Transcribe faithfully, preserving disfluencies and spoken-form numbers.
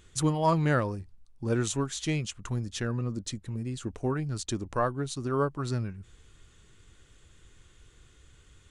Things went along merrily. Letters were exchanged between the chairmen of the two committees reporting as to the progress of their representative.